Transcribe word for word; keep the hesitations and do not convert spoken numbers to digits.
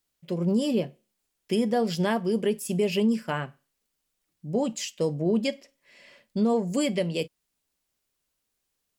турнире ты должна выбрать себе жениха. Будь что будет, но выдам я